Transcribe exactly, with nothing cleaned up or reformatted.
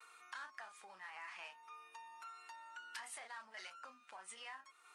आपका फोन आया है। अस्सलामुअलैकुम फौजिया।